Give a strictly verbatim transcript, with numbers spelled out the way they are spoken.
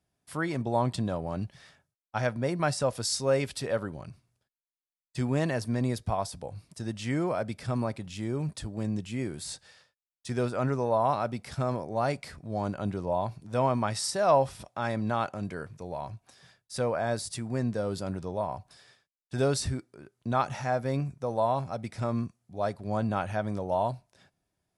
free and belong to no one. I have made myself a slave to everyone, to win as many as possible. To the Jew, I become like a Jew to win the Jews. To those under the law, I become like one under the law, though I myself I am not under the law, so as to win those under the law. To those who not having the law, I become like one not having the law,